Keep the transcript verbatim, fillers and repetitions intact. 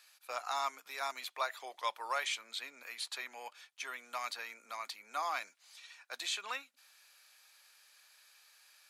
for um, the Army's Black Hawk operations in East Timor during nineteen ninety-nine. Additionally,